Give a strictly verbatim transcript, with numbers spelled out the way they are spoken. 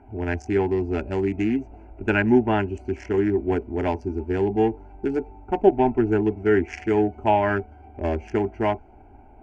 when I see all those uh, L E Ds. But then I move on just to show you what, what else is available. There's a couple bumpers that look very show car, uh, show truck.